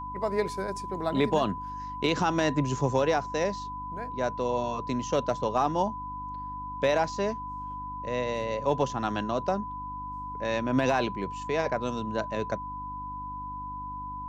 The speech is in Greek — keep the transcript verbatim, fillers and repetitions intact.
Είπα, διέλυσε έτσι τον πλανήτη. Λοιπόν, ναι. Είχαμε την ψηφοφορία χθες, ναι, για το, την ισότητα στο γάμο. Πέρασε ε, όπως αναμενόταν, ε, με μεγάλη πλειοψηφία, εκατόν εβδομήντα